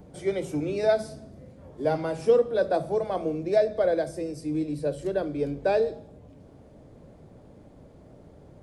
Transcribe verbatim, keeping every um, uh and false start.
Naciones Unidas, la mayor plataforma mundial para la sensibilización ambiental